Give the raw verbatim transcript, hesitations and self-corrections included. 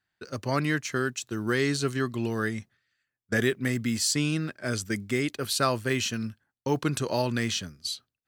upon your church the rays of your glory, that it may be seen as the gate of salvation open to all nations.